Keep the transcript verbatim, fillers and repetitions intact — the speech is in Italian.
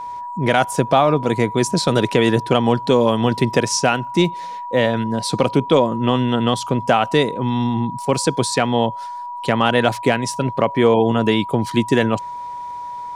Grazie Paolo, perché queste sono delle chiavi di lettura molto, molto interessanti, ehm, soprattutto non, non scontate. Um, forse possiamo chiamare l'Afghanistan proprio uno dei conflitti del nostro